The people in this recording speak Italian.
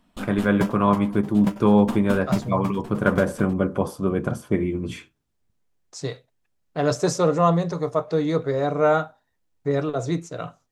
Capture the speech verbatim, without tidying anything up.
a livello economico e tutto, quindi ho detto, Assolutamente. cavolo, potrebbe essere un bel posto dove trasferirmici. Sì, è lo stesso ragionamento che ho fatto io per, per la Svizzera.